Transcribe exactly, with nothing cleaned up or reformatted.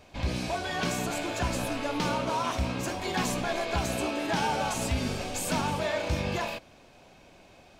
Volverás a escuchar su llamada, sentirás penetrar su mirada sin saber qué hacer.